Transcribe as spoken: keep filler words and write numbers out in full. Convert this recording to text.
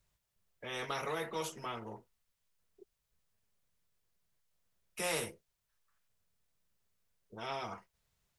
Eh, Marruecos, mango. ¿Qué? Ah.